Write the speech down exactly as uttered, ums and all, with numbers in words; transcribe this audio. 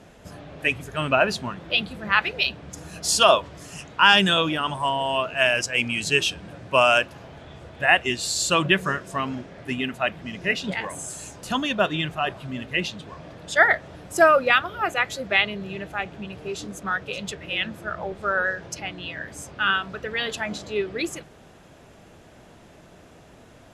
Thank you for coming by this morning. Thank you for having me. So, I know Yamaha as a musician, but that is so different from the unified communications yes. world. Tell me about the unified communications world. Sure. So Yamaha has actually been in the unified communications market in Japan for over ten years. Um, what they're really trying to do recently